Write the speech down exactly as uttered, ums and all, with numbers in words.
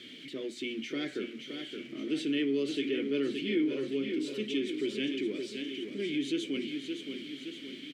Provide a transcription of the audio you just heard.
Scene Tracker. Uh, this enables us to get a better view of what the stitches present to us. I'm going to use this one.